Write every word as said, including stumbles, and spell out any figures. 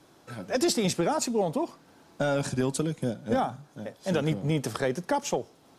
Het is de inspiratiebron, toch? Uh, gedeeltelijk, ja. ja. ja. En dan niet, niet te vergeten het kapsel.